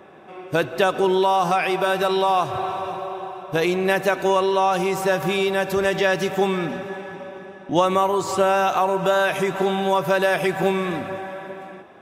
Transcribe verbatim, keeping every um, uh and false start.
فاتقوا الله عباد الله، فإن تقوى الله سفينة نجاتكم ومرسى أرباحكم وفلاحكم.